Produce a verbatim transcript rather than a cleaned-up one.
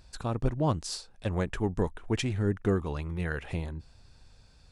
got up at once and went to a brook which he heard gurgling near at hand.